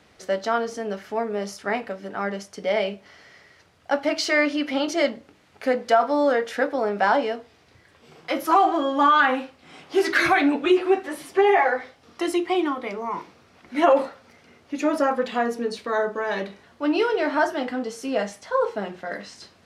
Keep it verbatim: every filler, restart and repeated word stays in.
that John is in the foremost rank of an artist today. A picture he painted could double or triple in value. It's all a lie. He's growing weak with despair. Does he paint all day long? No. He draws advertisements for our bread. When you and your husband come to see us, telephone first.